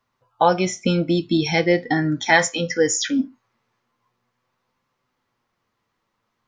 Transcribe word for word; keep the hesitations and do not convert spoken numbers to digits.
Augustine be beheaded and cast into a stream.